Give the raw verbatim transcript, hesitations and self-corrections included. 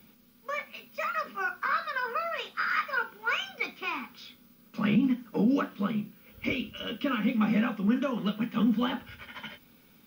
But, Jennifer, I'm in a hurry. I got a plane to catch. Plane? Oh, what plane? Hey, uh, can I hang my head out the window and let my tongue flap?